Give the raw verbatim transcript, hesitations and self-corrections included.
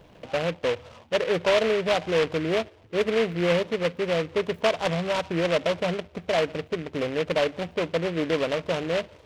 है। तो और एक और न्यूज है आप लोगों के लिए, एक न्यूज ये है कि बच्चे कहते हैं कि सर अब हमें आप ये बताओ कि हमें किस राइटर की बुक लेंगे। एक राइटर के ऊपर ये वीडियो बनाओ कि हमें